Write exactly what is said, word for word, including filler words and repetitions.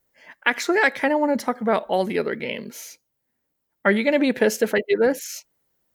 Actually, I kinda wanna talk about all the other games. Are you gonna be pissed if I do this?